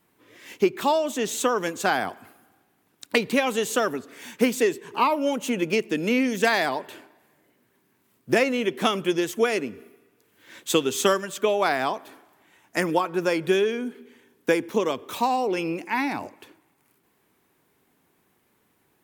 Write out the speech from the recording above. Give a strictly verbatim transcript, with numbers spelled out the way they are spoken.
He calls his servants out. He tells his servants, he says, I want you to get the news out. They need to come to this wedding. So the servants go out, and what do they do? They put a calling out.